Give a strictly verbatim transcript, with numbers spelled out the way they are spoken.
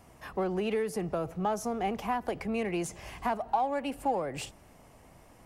where leaders in both Muslim and Catholic communities have already forged